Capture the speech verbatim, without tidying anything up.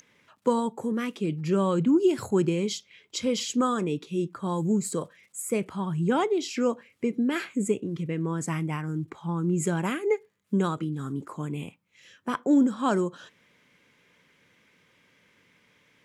با کمک جادوی خودش چشمان کیکاووس و سپاهیانش رو به محض اینکه به مازندران پا میذارن نابینا میکنه و اونها رو